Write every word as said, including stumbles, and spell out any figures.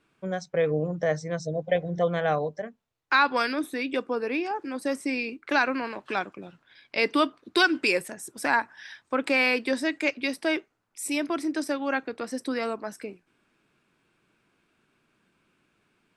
unas preguntas y nos hacemos preguntas una a la otra. Ah, bueno, sí, yo podría. No sé si. Claro, no, no, claro, claro. Eh, tú, tú empiezas, o sea, porque yo sé que yo estoy cien por ciento segura que tú has estudiado más que yo.